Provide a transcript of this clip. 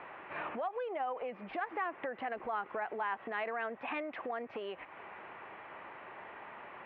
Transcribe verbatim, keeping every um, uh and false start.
What we know is just after ten o'clock last night, around ten twenty,